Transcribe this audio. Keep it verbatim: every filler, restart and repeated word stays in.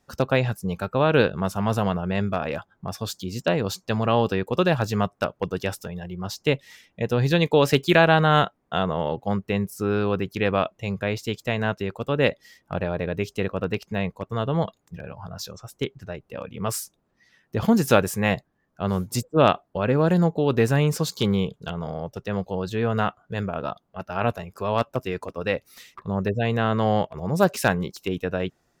クト開発に関わる、まあ、様々なメンバーや、まあ、組織自体を知ってもらおうということで始まったポッドキャストになりまして、えっと、非常にこう、赤裸々な、あの、コンテンツをできれば展開していきたいなということで、我々ができていること、できてないことなども、いろいろお話をさせていただいております。で、本日はですね、あの、実は我々のこう、デザイン組織に、あの、とてもこう、重要なメンバーがまた新たに加わったということで、このデザイナーの野崎さんに来ていただいて、